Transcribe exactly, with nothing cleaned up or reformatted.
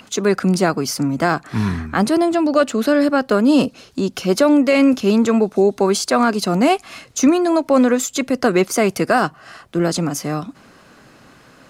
습집을 금지하고 있습니다. 음. 안전행정부가 조사를 해봤더니 이 개정된 개인정보보호법을 시정하기 전에 주민등록번호를 수집했던 웹사이트가 놀라지 마세요.